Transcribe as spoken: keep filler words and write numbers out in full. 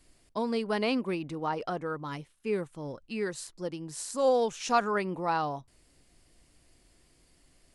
Only when angry do I utter my fearful, ear-splitting, soul-shuddering growl.